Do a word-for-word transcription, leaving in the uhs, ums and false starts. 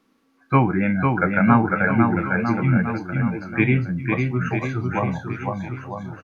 В то время, в то как время, она выходила из гостиной, в передней послышался звонок.